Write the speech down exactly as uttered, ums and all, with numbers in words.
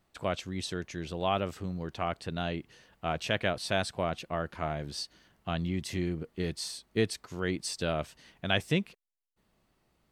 Sasquatch researchers, a lot of whom were talked tonight. Uh, check out Sasquatch Archives on YouTube. It's it's great stuff. And I think